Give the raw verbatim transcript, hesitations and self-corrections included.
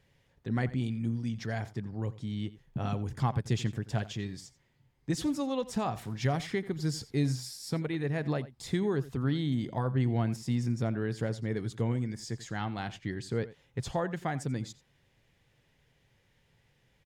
There might be a newly drafted rookie uh, with competition for touches. This one's a little tough. Josh Jacobs is, is somebody that had like two or three R B one seasons under his resume that was going in the sixth round last year. So it, it's hard to find something